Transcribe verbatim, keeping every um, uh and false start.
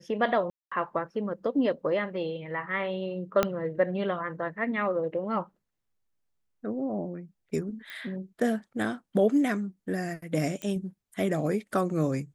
khi bắt đầu học và khi mà tốt nghiệp của em thì là hai con người gần như là hoàn toàn khác nhau rồi đúng không? Đúng rồi, kiểu Ừ. tơ- nó bốn năm là để em thay đổi con người